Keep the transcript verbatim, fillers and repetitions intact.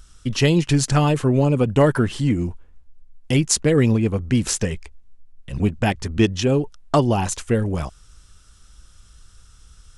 He changed his tie for one of a darker hue, ate sparingly of a beefsteak, and went back to bid Joe a last farewell.